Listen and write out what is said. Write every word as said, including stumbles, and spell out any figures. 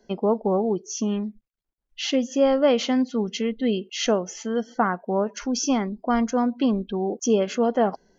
美国国务卿。世界卫生组织对首次法国出现冠状病毒解说的